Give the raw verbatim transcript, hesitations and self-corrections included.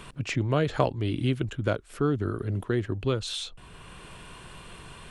but you might help me even to that further and greater bliss.